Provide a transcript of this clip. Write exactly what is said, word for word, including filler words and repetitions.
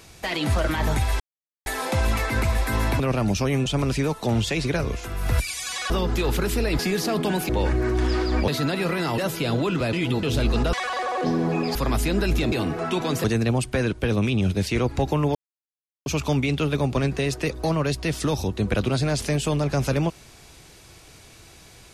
Estar informado. Los Ramos, hoy hemos amanecido con seis grados. Te ofrece la Sirsa Automoción. Escenario Renault hacia Huelva, Ríos al condado. Formación del tiempo. Hoy tendremos predominios de cielo poco nubosos con vientos de componente este o noreste flojo. Temperaturas en ascenso donde alcanzaremos